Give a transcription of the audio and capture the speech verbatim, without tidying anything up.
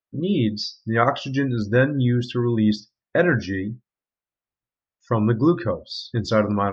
needs, the oxygen is then used to release energy from the glucose inside of the